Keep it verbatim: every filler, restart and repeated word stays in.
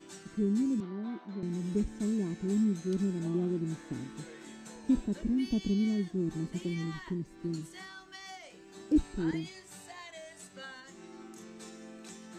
che ognuno di noi viene bersagliato ogni giorno da migliaia di messaggi, circa trentatremila al giorno secondo le ultime stime. Eppure,